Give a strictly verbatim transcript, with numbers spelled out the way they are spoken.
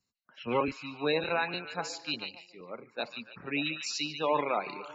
Roedd hi wir angen casglu neithiwr, felly pryd sydd orau i'ch